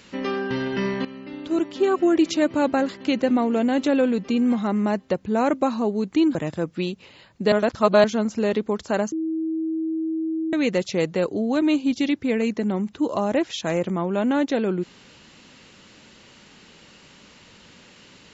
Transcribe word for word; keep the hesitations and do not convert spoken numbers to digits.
ترکیه غواړي چې په بلخ کې د مولانا جلال الدین محمد د پلار بهاوالدین راغب وي. د دولت خبر اژانس له ریپورت سره شوې ده چې د اوومې هجري پیړۍ د نامتو عارف شاعر مولانا جلال